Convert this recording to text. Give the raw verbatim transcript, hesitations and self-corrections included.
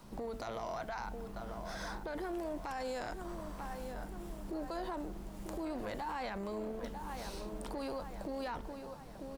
กูตลอดอะกูตลอดอะแล้วถ้ามึงไปอะถ้ามึงไปอะกูก็ทำกูอยู่ไม่ได้อะมึงไม่ได้อะมึงกูอยู่กูอยากกูอยู่